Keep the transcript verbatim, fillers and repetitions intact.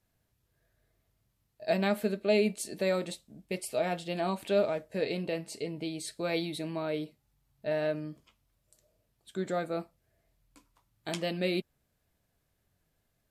And now for the blades, they are just bits that I added in after. I put indents in the square using my um, screwdriver, and then made